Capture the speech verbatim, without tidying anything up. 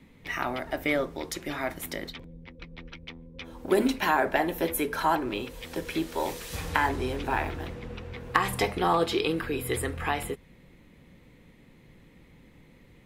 power available to be harvested. Wind power benefits the economy, the people, and the environment. As technology increases in prices,